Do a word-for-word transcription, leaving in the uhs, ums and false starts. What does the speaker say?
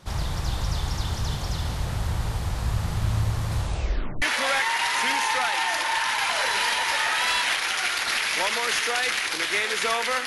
One more strike and the game is over.